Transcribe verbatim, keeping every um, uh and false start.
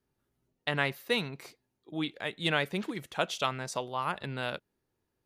And I think we, I, you know, I think we've touched on this a lot in the